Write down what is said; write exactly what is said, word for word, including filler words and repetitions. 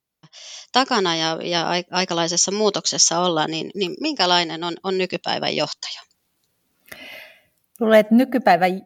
takana ja, ja aikalaisessa muutoksessa ollaan, niin, niin minkälainen on, on nykypäivän johtaja? Luulen, että nykypäivän